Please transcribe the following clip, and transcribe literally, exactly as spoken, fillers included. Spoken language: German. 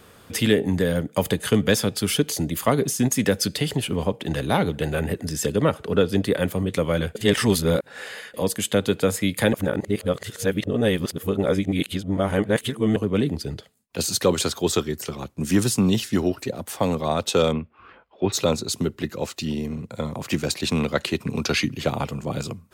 Ziele in der, auf der Krim besser zu schützen. Die Frage ist, sind sie dazu technisch überhaupt in der Lage? Denn dann hätten sie es ja gemacht. Oder sind die einfach mittlerweile ausgestattet, dass sie keine überlegen sind? Das ist, glaube ich, das große Rätselraten. Wir wissen nicht, wie hoch die Abfangrate Russlands ist mit Blick auf die, auf die westlichen Raketen unterschiedlicher Art und Weise.